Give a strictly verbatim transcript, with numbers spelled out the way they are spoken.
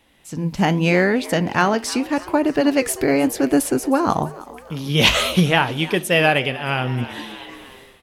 in ten years. And Alex, you've had quite a bit of experience with this as well. Yeah, yeah, you could say that again. Um,